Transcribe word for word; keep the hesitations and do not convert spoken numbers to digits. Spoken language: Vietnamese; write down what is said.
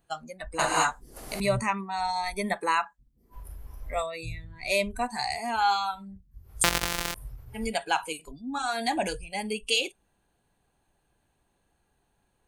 Dinh Độc Lập. À. Em vô thăm uh, Dinh Độc Lập. Rồi uh, em có thể uh, thăm Dinh Độc Lập thì cũng uh, nếu mà được thì nên đi ké